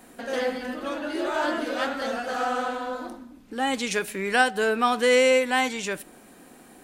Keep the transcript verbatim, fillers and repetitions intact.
Lundi je fus la demander, lundi je fus